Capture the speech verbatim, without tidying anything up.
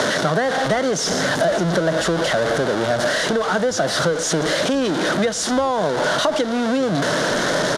Now that, that is an intellectual character that we have. You know, others I've heard say, hey, we are small, how can we win?